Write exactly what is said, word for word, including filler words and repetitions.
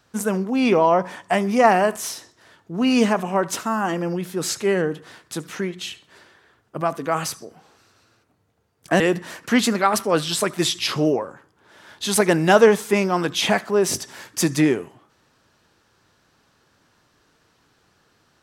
than we are, and yet we have a hard time and we feel scared to preach about the gospel. And preaching the gospel is just like this chore. It's just like another thing on the checklist to do.